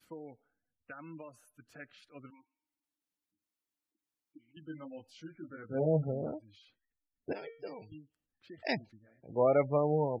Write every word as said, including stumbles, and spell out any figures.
von dem, was der Text oder ich liebe nochmal zurück über den Text. Não, então. É, agora vamos